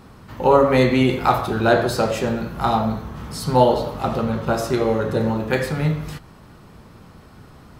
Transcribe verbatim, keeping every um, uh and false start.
Or maybe after liposuction, um, small abdominoplasty or dermal lipectomy.